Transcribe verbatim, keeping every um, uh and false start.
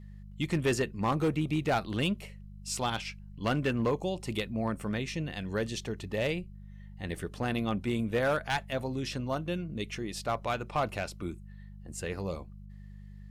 You can visit mongodb.link slash London Local to get more information and register today. And if you're planning on being there at Evolution London, make sure you stop by the podcast booth and say hello.